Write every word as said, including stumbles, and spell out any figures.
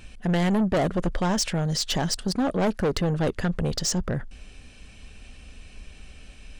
A man in bed with a plaster on his chest was not likely to invite company to supper.